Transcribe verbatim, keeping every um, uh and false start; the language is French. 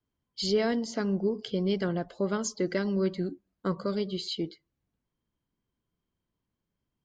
Jeon Sang-guk est né dans la province de Gangwon-do, en Corée du Sud.